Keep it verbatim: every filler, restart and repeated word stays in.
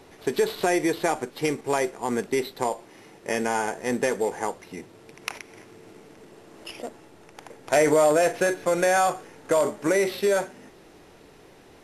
So just save yourself a template on the desktop, and uh, and that will help you. Hey, well, that's it for now. God bless you.